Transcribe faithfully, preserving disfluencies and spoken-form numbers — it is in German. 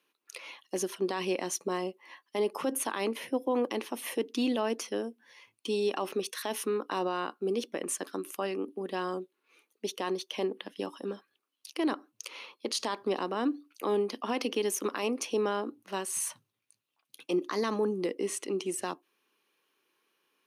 Also von daher erstmal eine kurze Einführung, einfach für die Leute, die auf mich treffen, aber mir nicht bei Instagram folgen oder mich gar nicht kennen oder wie auch immer. Genau, jetzt starten wir aber und heute geht es um ein Thema, was in aller Munde ist in dieser